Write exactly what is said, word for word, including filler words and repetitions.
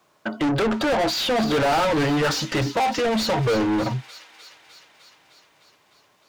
est docteur en sciences de l'art de l'université Panthéon-Sorbonne.